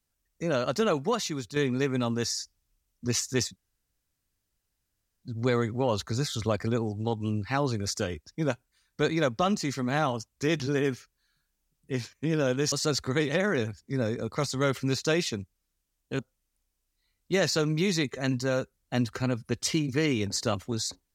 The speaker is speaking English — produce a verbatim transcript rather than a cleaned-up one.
you know, I don't know what she was doing living on this, this, this, where it was, because this was like a little modern housing estate, you know. But, you know, Bunty from Howes did live, if you know, this was such a great area, you know, across the road from the station. Uh, yeah, so music and uh, and kind of the T V and stuff was